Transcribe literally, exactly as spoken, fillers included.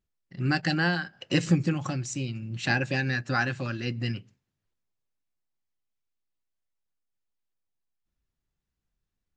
المكنة اف مئتين وخمسين، مش عارف يعني هتبقى عارفها ولا ايه الدنيا.